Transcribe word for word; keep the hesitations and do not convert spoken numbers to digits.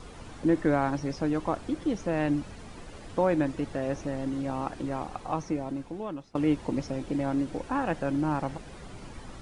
nykyään siis on joka ikiseen toimenpiteeseen ja, ja asiaan niin kuin luonnossa liikkumiseenkin niin on niin kuin ääretön määrä